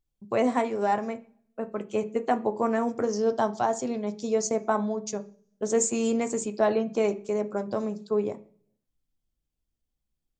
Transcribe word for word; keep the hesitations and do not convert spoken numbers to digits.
¿Puedes ayudarme? Pues porque este tampoco no es un proceso tan fácil y no es que yo sepa mucho. Entonces sí necesito a alguien que, que de pronto me instruya.